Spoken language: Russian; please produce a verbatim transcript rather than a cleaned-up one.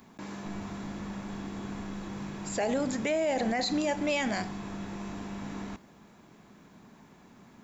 салют сбер нажми отмена